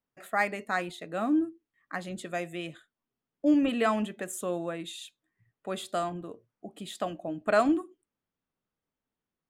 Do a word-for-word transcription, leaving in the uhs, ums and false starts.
Black Friday está aí chegando, a gente vai ver um milhão de pessoas postando o que estão comprando.